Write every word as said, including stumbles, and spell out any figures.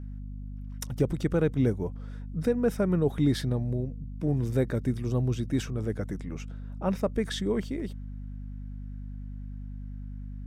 Και από εκεί πέρα επιλέγω. Δεν με θα με ενοχλήσει να μου πούν δέκα τίτλους, να μου ζητήσουν δέκα τίτλους. Αν θα παίξει ή όχι,